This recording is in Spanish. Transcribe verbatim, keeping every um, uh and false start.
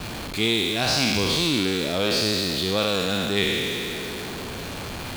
que hace imposible a veces llevar adelante